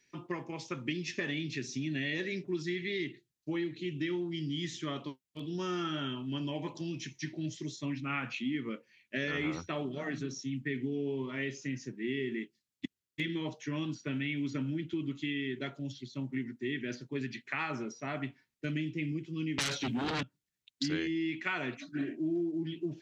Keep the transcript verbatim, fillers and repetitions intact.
uma proposta bem diferente, assim, né? Ele, inclusive, foi o que deu início a toda uma, uma nova tipo de construção de narrativa. É, uhum. Star Wars, assim, pegou a essência dele. Game of Thrones também usa muito do que da construção que o livro teve, essa coisa de casa, sabe? Também tem muito no universo de Duna. E, cara, tipo, o, o,